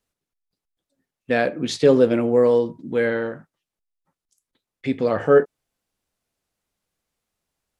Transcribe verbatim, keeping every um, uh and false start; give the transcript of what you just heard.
that we still live in a world where people are hurt